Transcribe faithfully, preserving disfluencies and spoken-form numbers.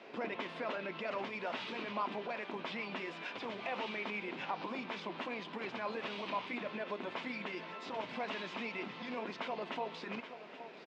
Predicate fell in the ghetto leader, limit my poetical genius to whoever may need it. I bleed this from Queensbridge, now living with my feet up, never defeated. So a president's needed. You know these colored folks and